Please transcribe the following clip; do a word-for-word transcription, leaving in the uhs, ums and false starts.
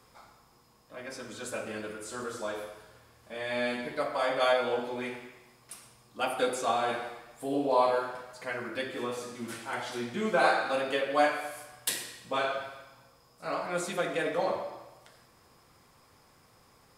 I guess it was just at the end of its service life, and picked up by a guy locally, left outside, full of water. It's kind of ridiculous that you would actually do that, let it get wet, but I don't know, I'm going to see if I can get it going.